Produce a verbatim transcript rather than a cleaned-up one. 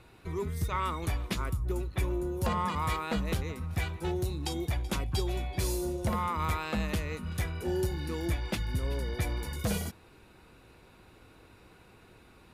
Group sound, I don't know why. Oh no, I don't know why. Oh no, no.